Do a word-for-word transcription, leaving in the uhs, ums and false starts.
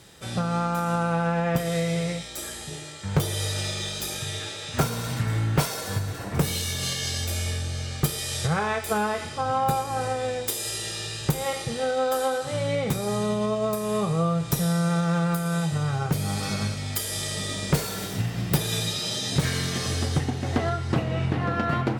Bye. Ride my heart into the ocean. You'll pick up